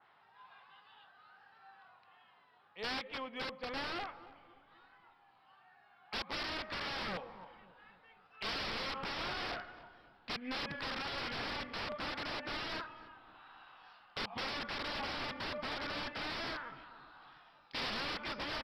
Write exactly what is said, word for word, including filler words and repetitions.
एक ही उद्योग चला, अपहरण करो, किडनैप करने वाले उद्योग ठगने का, अपहरण करने वाले उद्योग ठगने का, तिहाड़ के समय